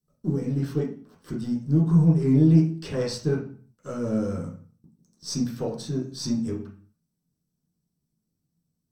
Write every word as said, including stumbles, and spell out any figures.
uendelig fri, fordi nu kunne hun endelig kaste øh, sin fortid, sin